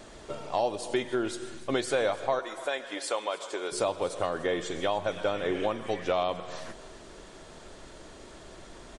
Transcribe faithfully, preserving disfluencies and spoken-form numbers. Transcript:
All the speakers, let me say a hearty thank you so much to the Southwest congregation. Y'all have done a wonderful job.